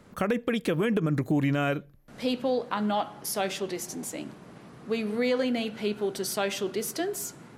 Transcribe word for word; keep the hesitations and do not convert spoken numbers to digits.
கடைப்பிடிக்க வேண்டும் என்று கூறினார். People are not social distancing. We really need people to social distance